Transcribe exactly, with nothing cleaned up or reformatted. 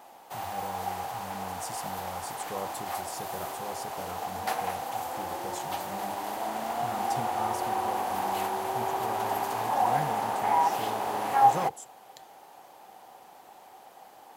had a, an online system that I subscribed to to set that up, so I set that up and had the, a few of the questions. And then um, Tim asked me to go and integrate a drone to share the results.